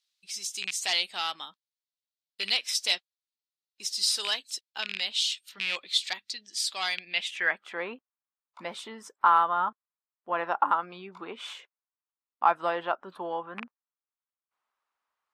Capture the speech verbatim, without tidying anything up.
existing static armor. The next step is to select a mesh from your extracted Skyrim mesh directory, meshes, armor, whatever armor you wish. I've loaded up the Dwarven.